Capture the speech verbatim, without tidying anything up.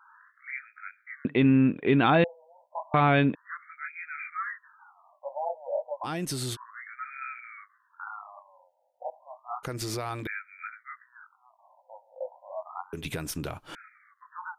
In, in allen Zahlen. Eins ist es, kannst du sagen, und die ganzen da.